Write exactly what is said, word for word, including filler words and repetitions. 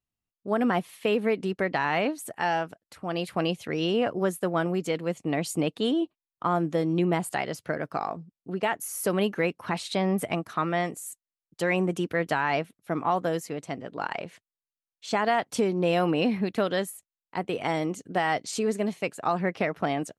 One of my favorite deeper dives of twenty twenty-three was the one we did with Nurse Nikki on the new mastitis protocol. We got so many great questions and comments during the deeper dive from all those who attended live. Shout out to Naomi, who told us at the end that she was going to fix all her care plans